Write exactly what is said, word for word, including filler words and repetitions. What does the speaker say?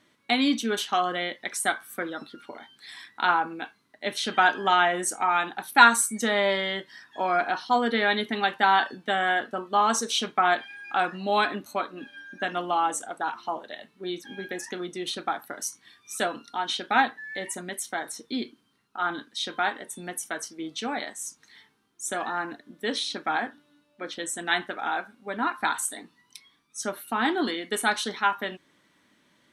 any Jewish holiday except for Yom Kippur. Um, if Shabbat lies on a fast day or a holiday or anything like that, the, the laws of Shabbat are more important than the laws of that holiday. We, we basically, we do Shabbat first. So on Shabbat, it's a mitzvah to eat. On Shabbat, it's a mitzvah to be joyous. So on this Shabbat, which is the ninth of Av, we're not fasting. So finally, this actually happened